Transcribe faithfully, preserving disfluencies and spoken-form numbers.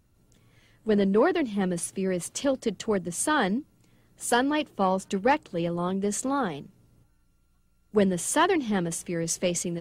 When the northern hemisphere is tilted toward the sun, sunlight falls directly along this line. When the southern hemisphere is facing the